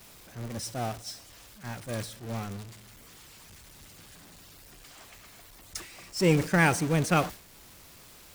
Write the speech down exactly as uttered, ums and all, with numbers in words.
And we're going to start at verse one. Seeing the crowds, he went up